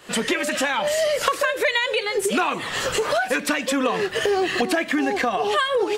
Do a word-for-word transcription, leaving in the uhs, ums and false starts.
So give us a towel. I'll phone for an ambulance. No! What? It'll take too long. We'll take her in the car. No!